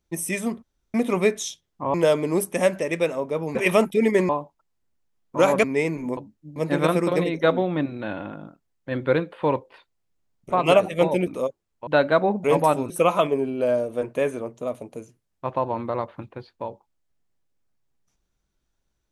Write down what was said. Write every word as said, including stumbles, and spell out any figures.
من السيزون متروفيتش اه. من من وست هام تقريبا، او جابه من ايفان توني من اه. راح اه. جاب منين؟ ايفان توني ده ايفان فيرود توني جامد جابه قوي. من آه، من برنتفورد. صعب انا راح ايفان الإصابة. توني اه. ده جابه برينتفورد طبعا. بصراحه من الفانتازي، لو انت تلعب فانتازي. اه طبعا بلعب فانتاسي طبعا.